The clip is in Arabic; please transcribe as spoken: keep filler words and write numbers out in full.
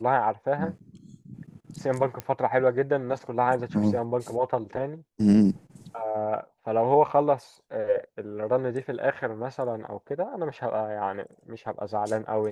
والله عارفاها. سي ام بانك فترة حلوة جدا، الناس كلها عايزة تشوف اه. سي ام بانك بطل تاني. مم. آه فلو هو خلص آه الرن دي في الاخر مثلا او كده، انا مش هبقى يعني مش هبقى زعلان قوي